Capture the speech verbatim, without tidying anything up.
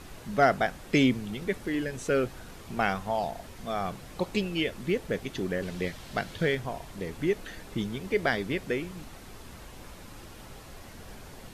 và bạn tìm những cái freelancer mà họ uh, có kinh nghiệm viết về cái chủ đề làm đẹp, bạn thuê họ để viết, thì những cái bài viết đấy